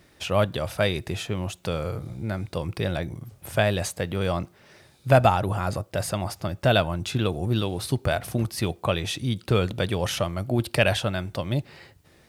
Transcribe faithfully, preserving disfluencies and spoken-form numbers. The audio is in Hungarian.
és adja a fejét, és ő most nem tudom, tényleg fejleszt egy olyan webáruházat, teszem azt, hogy tele van csillogó, villogó, szuper funkciókkal, és így tölt be gyorsan, meg úgy keres a nem tudom mi,